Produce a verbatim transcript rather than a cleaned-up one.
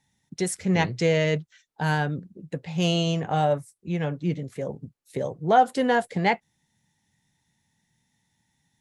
disconnected, mm-hmm. um, the pain of, you know, you didn't feel, feel loved enough, connected.